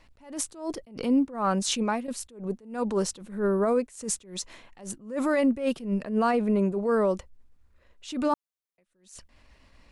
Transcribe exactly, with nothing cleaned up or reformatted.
Pedestaled and in bronze, she might have stood with the noblest of her heroic sisters, as liver and bacon enlivening the world. She belonged to lifers.